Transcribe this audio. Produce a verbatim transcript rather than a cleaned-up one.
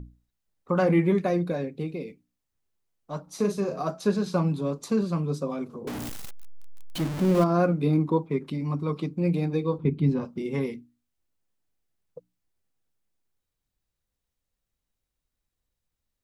थोड़ा riddle type का है, ठीक है। अच्छे से अच्छे से समझो, अच्छे से समझो सवाल को। कितनी बार गेंद को फेंकी, मतलब कितनी गेंदे को फेंकी जाती है?